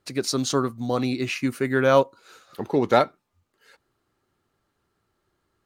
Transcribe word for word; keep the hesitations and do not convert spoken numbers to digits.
to get some sort of money issue figured out. I'm cool with that.